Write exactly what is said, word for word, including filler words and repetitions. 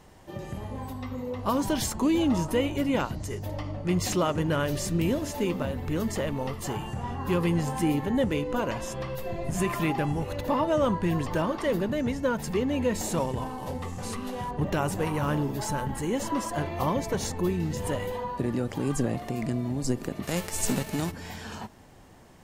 Āzars Kujiņš deja ir jādzird. Viņš slavinājums mīlestībā ir pilns emociju, jo viņas dzīve nebija parasta. Zigfrīdam Muhtpāvelam pirms daudziem gadiem iznāca vienīgais solo albums, un tās bija Jāņa Lūsēna dziesmas ar Āzars Kujiņš dzeju. Tur ir ļoti līdzvērtīga gan mūzika, gan teksts, bet, nu,